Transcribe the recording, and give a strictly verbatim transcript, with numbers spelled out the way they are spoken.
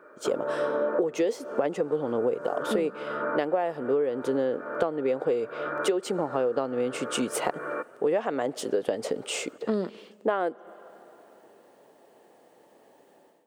嘛，我觉得是完全不同的味道，所以难怪很多人真的到那边会揪亲朋好友到那边去聚餐，我觉得还蛮值得专程去的。嗯，那